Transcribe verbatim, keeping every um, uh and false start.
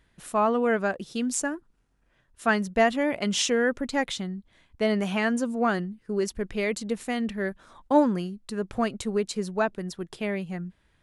follower of ahimsa, finds better and surer protection than in the hands of one who is prepared to defend her only to the point to which his weapons would carry him.